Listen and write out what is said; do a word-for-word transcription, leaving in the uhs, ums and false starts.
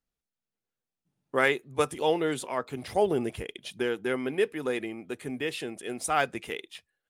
right? But the owners are controlling the cage. They're they're manipulating the conditions inside the cage.